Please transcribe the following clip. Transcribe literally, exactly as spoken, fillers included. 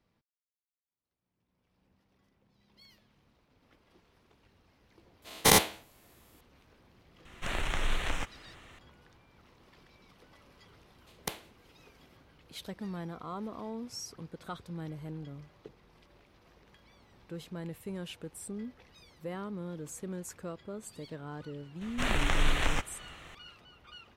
Ich strecke meine Arme aus und betrachte meine Hände. Durch meine Fingerspitzen Wärme des Himmelskörpers, der gerade wie sitzt.